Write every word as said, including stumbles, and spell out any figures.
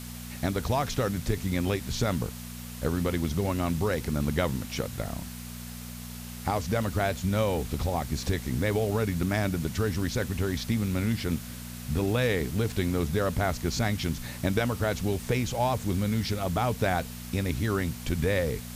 And the clock started ticking in late December. Everybody was going on break, and then the government shut down. House Democrats know the clock is ticking. They've already demanded that Treasury Secretary Steven Mnuchin delay lifting those Deripaska sanctions, and Democrats will face off with Mnuchin about that in a hearing today.